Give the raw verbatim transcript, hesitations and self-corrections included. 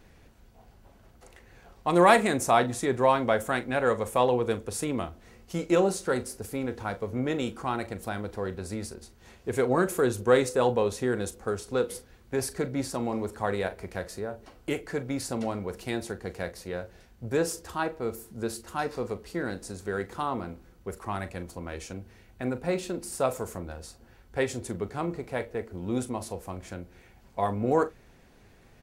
On the right-hand side, you see a drawing by Frank Netter of a fellow with emphysema. He illustrates the phenotype of many chronic inflammatory diseases. If it weren't for his braced elbows here and his pursed lips, this could be someone with cardiac cachexia. It could be someone with cancer cachexia. This type of, this type of appearance is very common with chronic inflammation, and the patients suffer from this. Patients who become cachectic, who lose muscle function, are more